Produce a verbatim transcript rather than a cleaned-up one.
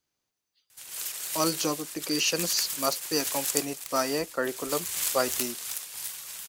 All job applications must be accompanied by a curriculum vitae.